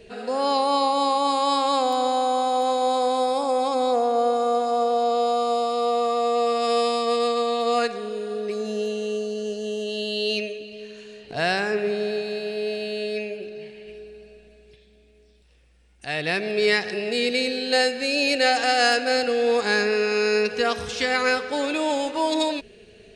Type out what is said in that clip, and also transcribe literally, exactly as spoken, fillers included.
الضالين آمين. ألم يأن للذين آمنوا أن تخشع قلوبهم